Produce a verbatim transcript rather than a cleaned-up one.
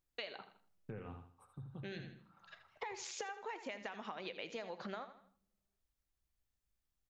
对了，对了，嗯，但是三块钱咱们好像也没见过，可能